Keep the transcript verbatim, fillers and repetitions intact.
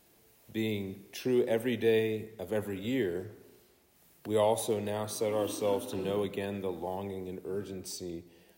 being true every day of every year, we also now set ourselves to know again the longing and urgency